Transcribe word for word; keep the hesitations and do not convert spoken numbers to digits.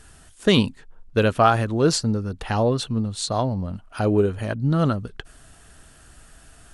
think that if I had listened to the Talisman of Solomon, I would have had none of it.